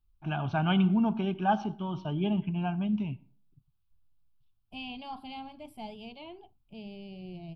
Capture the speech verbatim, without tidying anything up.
O sea, ¿no hay ninguno que dé clase, todos adhieren generalmente? Eh, no, generalmente se adhieren. eh,